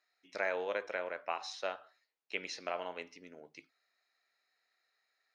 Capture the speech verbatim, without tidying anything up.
tre ore, tre ore e passa, che mi sembravano venti minuti.